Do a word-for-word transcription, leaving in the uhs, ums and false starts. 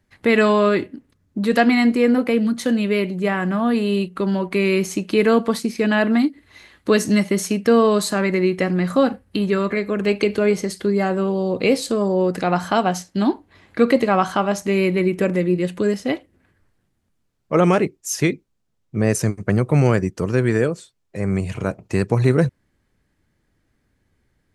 Pero yo también entiendo que hay mucho nivel ya, ¿no? Y como que si quiero posicionarme, pues necesito saber editar mejor. Y yo recordé que tú habías estudiado eso o trabajabas, ¿no? Creo que trabajabas de, de editor de vídeos, ¿puede ser? Hola Mari, sí, me desempeño como editor de videos en mis ra- tiempos libres.